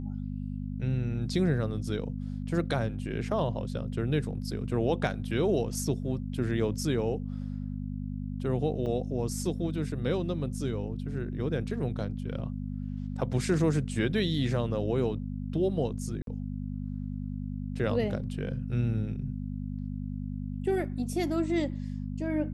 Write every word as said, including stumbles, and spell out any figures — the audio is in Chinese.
嗯，精神上的自由，就是感觉上好像就是那种自由，就是我感觉我似乎就是有自由，就是我我我似乎就是没有那么自由，就是有点这种感觉啊。它不是说是绝对意义上的我有多么自由这样的感觉，嗯，就是一切都是就是